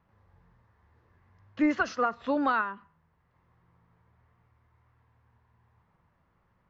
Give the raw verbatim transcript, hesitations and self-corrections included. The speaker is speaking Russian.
Ты сошла с ума.